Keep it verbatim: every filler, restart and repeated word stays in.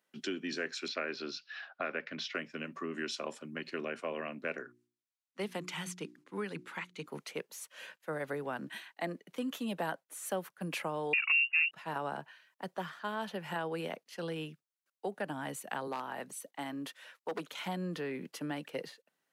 do these exercises uh, that can strengthen and improve yourself and make your life all around better. They're fantastic, really practical tips for everyone. And thinking about self-control, power, at the heart of how we actually organise our lives and what we can do to make it